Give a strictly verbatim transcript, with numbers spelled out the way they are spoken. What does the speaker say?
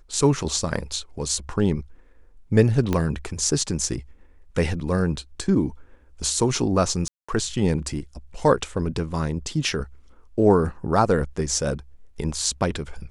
Social science was supreme. Men had learned consistency. They had learned, too, the social lessons of Christianity apart from a divine teacher, or rather, they said, in spite of him.